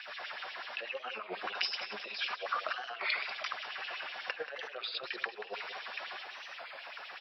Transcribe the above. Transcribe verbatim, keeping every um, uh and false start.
Some people